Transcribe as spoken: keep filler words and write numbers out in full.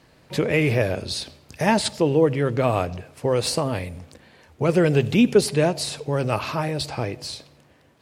to Ahaz, "Ask the Lord your God for a sign, whether in the deepest depths or in the highest heights.